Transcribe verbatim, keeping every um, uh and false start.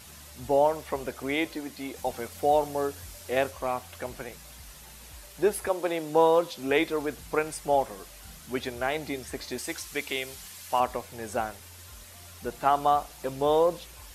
born from the creativity of a former aircraft company. This company merged later with Prince Motor, which in nineteen sixty-six became part of Nissan. The Tama emerged